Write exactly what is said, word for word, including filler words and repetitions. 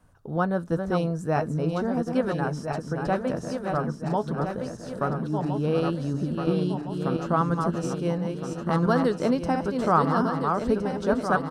One of the things that nature has given us to protect us from multiple things, from U V A, U V B, from trauma to the skin. And when there's any type of trauma, our pigment jumps up